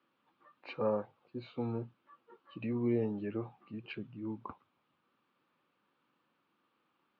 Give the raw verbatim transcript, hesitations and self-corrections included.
ca Kisumu kiri iburengero bw'ico gihugu.